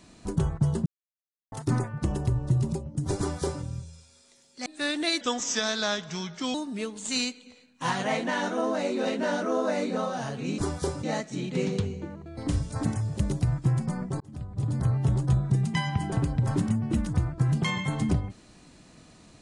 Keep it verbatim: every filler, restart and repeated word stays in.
Venez danser à la Jojo Music. Arai naro eyo naro eyo ari yatide.